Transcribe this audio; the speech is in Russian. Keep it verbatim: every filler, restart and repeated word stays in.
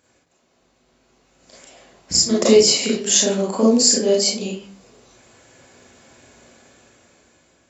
смотреть фильм шерлок холмс игра теней